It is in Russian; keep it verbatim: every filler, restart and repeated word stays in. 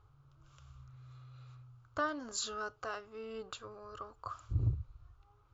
танец живота видеоурок